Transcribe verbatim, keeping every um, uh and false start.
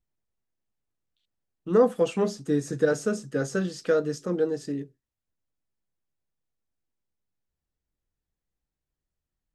Non, franchement, c'était c'était à ça, c'était à ça jusqu'à destin bien essayé.